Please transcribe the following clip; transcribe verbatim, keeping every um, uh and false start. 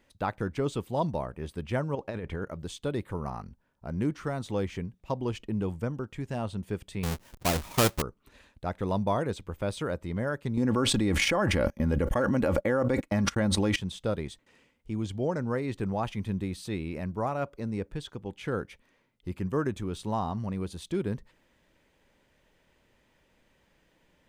Doctor Joseph Lombard is the general editor of the Study Quran, a new translation published in November two thousand fifteen by Harper. Doctor Lombard is a professor at the American University of Sharjah in the Department of Arabic and Translation Studies. He was born and raised in Washington, D C and brought up in the Episcopal Church. He converted to Islam when he was a student